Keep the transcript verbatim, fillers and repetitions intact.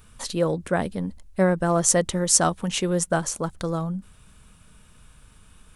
"The old dragon," Arabella said to herself when she was thus left alone.